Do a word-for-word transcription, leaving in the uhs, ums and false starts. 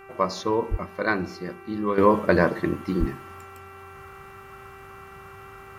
pasó a Francia y luego a la Argentina.